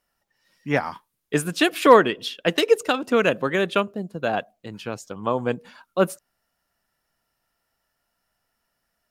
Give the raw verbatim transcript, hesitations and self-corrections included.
Yeah. Is the chip shortage. I think it's coming to an end. We're going to jump into that in just a moment. Let's